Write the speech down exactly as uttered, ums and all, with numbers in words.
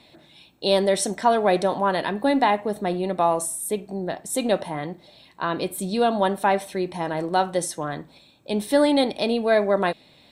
and there's some color where I don't want it. I'm going back with my Uniball Sigma, Signo pen. Um, it's the U M one fifty-three pen. I love this one. And filling in anywhere where my